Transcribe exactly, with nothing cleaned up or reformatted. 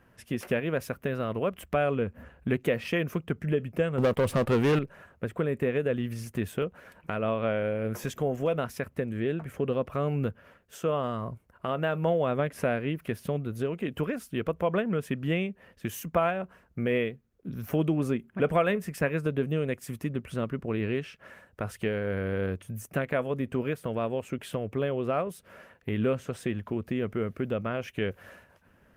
Ce qui, ce qui arrive à certains endroits, puis tu perds le, le cachet. Une fois que tu n'as plus d'habitants dans ton centre-ville, ben, c'est quoi l'intérêt d'aller visiter ça? Alors, euh, c'est ce qu'on voit dans certaines villes. Puis il faudra prendre ça en, en amont avant que ça arrive. Question de dire, OK, touristes, il n'y a pas de problème, là, c'est bien, c'est super, mais il faut doser. Ouais. Le problème, c'est que ça risque de devenir une activité de plus en plus pour les riches parce que euh, tu te dis, tant qu'à avoir des touristes, on va avoir ceux qui sont pleins aux as. Et là, ça, c'est le côté un peu, un peu dommage que